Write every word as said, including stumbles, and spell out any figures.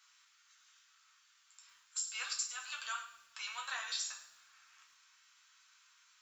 сбер в тебя влюблен ты ему нравишься